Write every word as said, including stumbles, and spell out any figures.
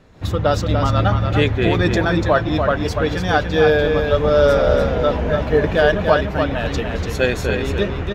एक सौ दस टीमां दा ना ਉਹਦੇ ਚ ਇਹਨਾਂ ਦੀ ਪਾਰਟੀ ਪਾਰਟਿਸਿਪੇਸ਼ਨ ਹੈ। ਅੱਜ मतलब खेड के आए ना क्वालीफाइंग मैच है। सही सही।